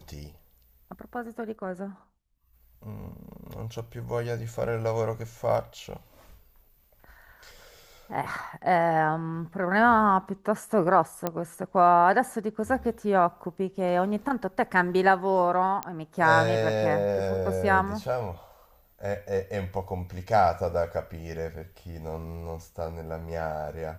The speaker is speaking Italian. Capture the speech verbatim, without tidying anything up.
Sì. A proposito di cosa? Mm, non c'ho più voglia di fare il lavoro che faccio. Eh, è un problema piuttosto grosso questo qua. Adesso di cos'è che ti occupi? Che ogni tanto te cambi lavoro e mi chiami perché che punto Eh, siamo? diciamo, è, è- è un po' complicata da capire per chi non, non sta nella mia area.